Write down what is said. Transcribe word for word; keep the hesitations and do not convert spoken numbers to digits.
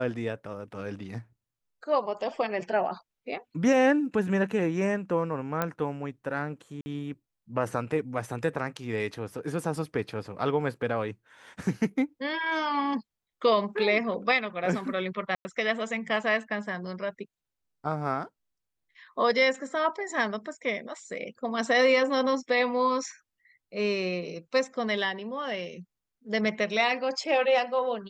el día, todo, todo el día. ¿Cómo te fue en el trabajo? ¿Bien? Bien, pues mira que bien, todo normal, todo muy tranqui, bastante, bastante tranqui, de hecho, eso, eso está sospechoso, algo me espera hoy. Mm, complejo. Bueno, corazón, pero lo importante es que ya estás en casa descansando un ratito. Ajá. Oye, es que estaba pensando, pues que, no sé, como hace días no nos vemos, eh, pues con el ánimo de, de meterle algo chévere, algo bonito.